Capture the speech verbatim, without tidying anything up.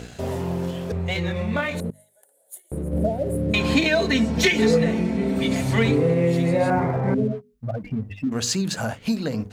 In the mighty be healed in Jesus' name. Be free in Jesus' name. She receives her healing